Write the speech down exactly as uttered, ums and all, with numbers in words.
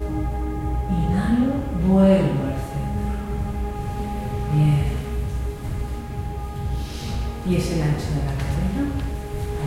Inhalo, vuelvo al centro. Bien. Y es el ancho de la cadera.